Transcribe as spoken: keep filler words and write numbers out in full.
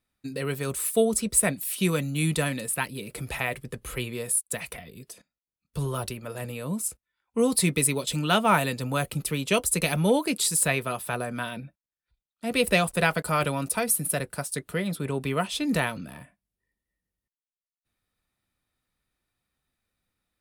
they revealed forty percent fewer new donors that year compared with the previous decade. Bloody millennials. We're all too busy watching Love Island and working three jobs to get a mortgage to save our fellow man. Maybe if they offered avocado on toast instead of custard creams, we'd all be rushing down there.